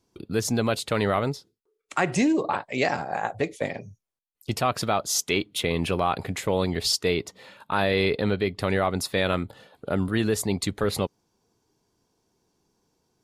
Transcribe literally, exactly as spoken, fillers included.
listen to much Tony Robbins? I do. I, yeah, big fan. He talks about state change a lot and controlling your state. I am a big Tony Robbins fan. I'm I'm re-listening to Personal